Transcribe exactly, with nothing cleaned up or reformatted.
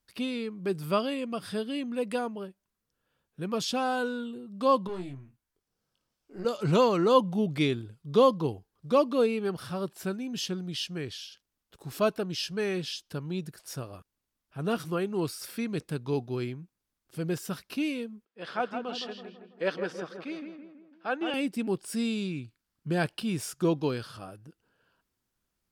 עוסקים בדברים אחרים לגמרי. למשל, גוגויים. לא, לא, לא גוגל, גוגו. גוגויים הם חרצנים של משמש. תקופת המשמש תמיד קצרה. אנחנו היינו אוספים את הגוגויים ומשחקים אחד עם השני. איך משחקים? אני הייתי מוציא מהכיס גוגו אחד,